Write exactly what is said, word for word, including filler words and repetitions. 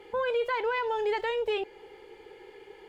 อุ้ยดีใจด้วยมึงดีใจด้วยจริงๆ